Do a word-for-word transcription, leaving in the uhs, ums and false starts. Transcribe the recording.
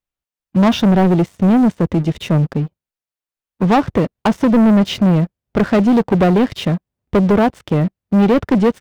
Маше нравились смены с этой девчонкой. Вахты, особенно ночные, проходили куда легче, под дурацкие, нередко детские